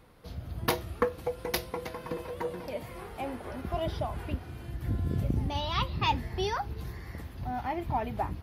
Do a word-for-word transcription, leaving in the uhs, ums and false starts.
Yes, I'm going for a shopping. Yes. May I help you? Uh, I will call you back.